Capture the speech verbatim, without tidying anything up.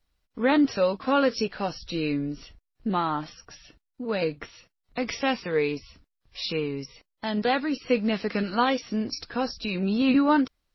rental quality costumes, masks, wigs, accessories, shoes, and every significant licensed costume you want.